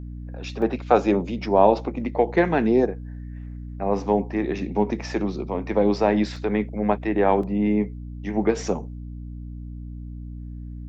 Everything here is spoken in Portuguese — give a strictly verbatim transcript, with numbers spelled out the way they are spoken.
a gente vai ter que fazer um vídeo aulas, porque de qualquer maneira elas vão ter, vão ter que ser, a gente vai usar isso também como material de divulgação.